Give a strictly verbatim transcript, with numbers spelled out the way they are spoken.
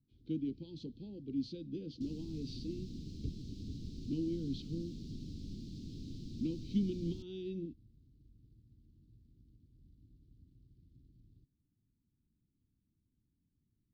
Could the Apostle Paul, but he said this, no eye has seen, no ear has heard, no human mind